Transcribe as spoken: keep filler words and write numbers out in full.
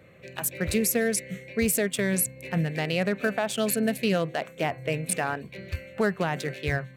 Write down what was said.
as producers, researchers, and the many other professionals in the field that get things done. We're glad you're here.